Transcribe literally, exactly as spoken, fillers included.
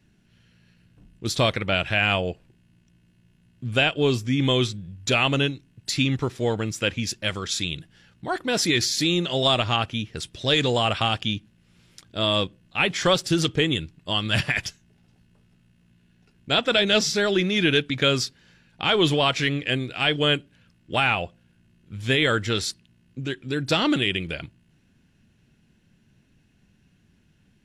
was talking about how that was the most dominant team performance that he's ever seen. Mark Messier has seen a lot of hockey, has played a lot of hockey. Uh, I trust his opinion on that. Not that I necessarily needed it, because I was watching and I went, wow, they are just, they're, they're dominating them.